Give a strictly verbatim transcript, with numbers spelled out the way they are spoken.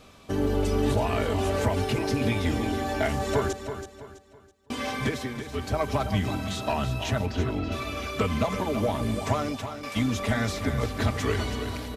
Live from K T V U and first, first, first, first. This is the ten o'clock news on Channel two, the number one primetime newscast in the country.